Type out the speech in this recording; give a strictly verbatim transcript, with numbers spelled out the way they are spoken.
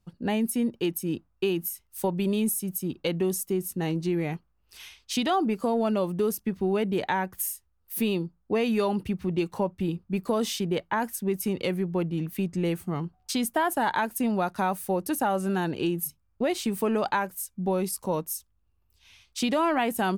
nineteen eighty-eight for Benin City, Edo State, Nigeria. She don become one of those people where they act film where young people they copy because she dey act wetin everybody fit learn from. She starts her acting waka for two thousand eight where she follow act Boy Scouts. She don write and